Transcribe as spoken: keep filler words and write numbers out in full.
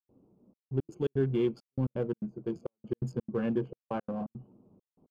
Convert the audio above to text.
Police later gave sworn evidence that they saw Jensen brandish a firearm.